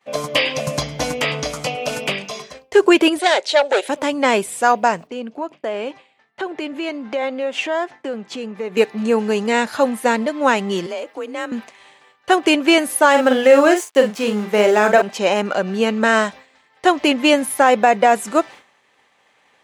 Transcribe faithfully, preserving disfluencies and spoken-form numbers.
Thưa quý thính giả, trong buổi phát thanh này, sau bản tin quốc tế, thông tin viên Daniel Scheff tường trình về việc nhiều người Nga không ra nước ngoài nghỉ lễ cuối năm. Thông tin viên Simon Lewis tường trình về lao động trẻ em ở Myanmar. Thông tin viên Saiba Dasgup